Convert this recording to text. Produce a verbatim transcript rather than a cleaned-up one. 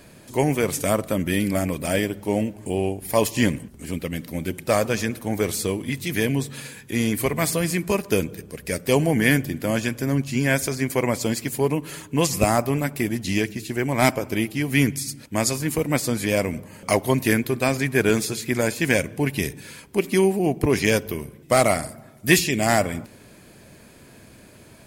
Conversar também lá no Dair com o Faustino. Juntamente com o deputado, a gente conversou e tivemos informações importantes, porque até o momento, então, a gente não tinha essas informações que foram nos dadas naquele dia que estivemos lá, Patrick e o Vintes. Mas as informações vieram ao contento das lideranças que lá estiveram. Por quê? Porque o projeto para destinar